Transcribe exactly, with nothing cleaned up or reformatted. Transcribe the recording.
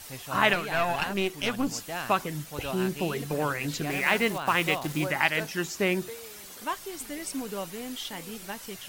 I don't know. I mean, it was fucking painfully boring to me. I didn't find it to be that interesting.